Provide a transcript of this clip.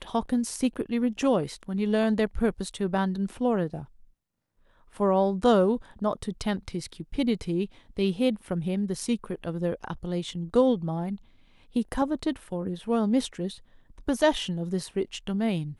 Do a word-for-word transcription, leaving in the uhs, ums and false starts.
Hawkins secretly rejoiced when he learned their purpose to abandon Florida. For although, not to tempt his cupidity, they hid from him the secret of their Appalachian gold mine, he coveted for his royal mistress the possession of this rich domain.